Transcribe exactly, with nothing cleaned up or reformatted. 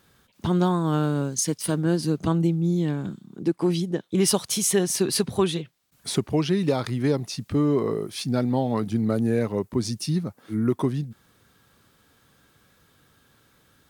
pendant euh, cette fameuse pandémie euh, de Covid. Il est sorti ce, ce, ce projet. Ce projet, il est arrivé un petit peu, euh, finalement, euh, d'une manière euh, positive. Le Covid